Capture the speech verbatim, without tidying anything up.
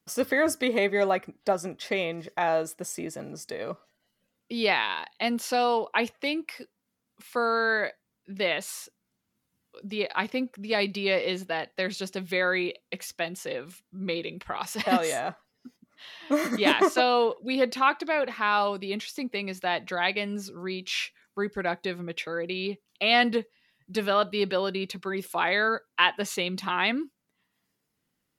Saphira's behavior, like, doesn't change as the seasons do. Yeah, and so I think for this, the I think the idea is that there's just a very expensive mating process. Hell yeah. Yeah, so we had talked about how the interesting thing is that dragons reach reproductive maturity and develop the ability to breathe fire at the same time.